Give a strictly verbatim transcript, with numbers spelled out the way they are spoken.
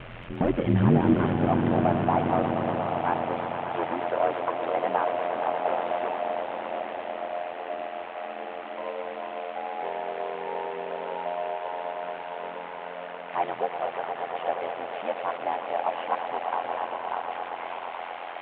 Heute in Halle am achten Oktober zweitausendachtzig sowie für euch aktuelle Nachrichten. Keine Hochhäuser, stattdessen vier Fachwerke auf Schlachthof.